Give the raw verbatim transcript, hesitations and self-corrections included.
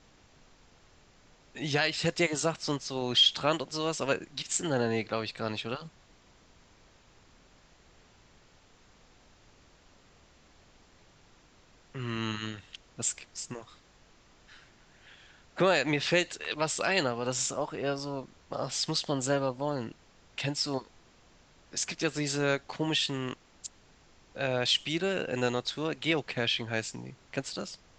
Ja, ich hätte ja gesagt, so und so Strand und sowas, aber gibt's in deiner Nähe, glaube ich, gar nicht, oder? Hm, was gibt's noch? Guck mal, mir fällt was ein, aber das ist auch eher so, ach, das muss man selber wollen. Kennst du, es gibt ja diese komischen äh, Spiele in der Natur, Geocaching heißen die. Kennst du das?